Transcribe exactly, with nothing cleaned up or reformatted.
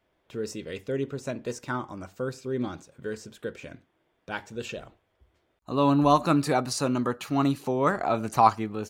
to receive a thirty percent discount on the first three months of your subscription. Back to the show. Hello and welcome to episode number twenty-four of the Talkie Bliss